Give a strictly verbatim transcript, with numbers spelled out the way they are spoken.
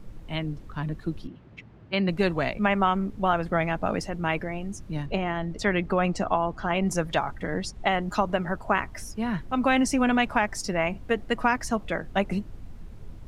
and kind of kooky in the good way. My mom, while I was growing up, always had migraines yeah. and started going to all kinds of doctors and called them her quacks. Yeah. I'm going to see one of my quacks today, but the quacks helped her. Like